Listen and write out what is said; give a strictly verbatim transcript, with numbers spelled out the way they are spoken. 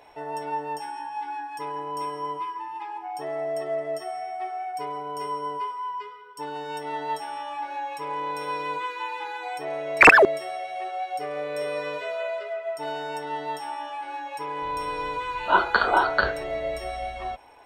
Vak vak.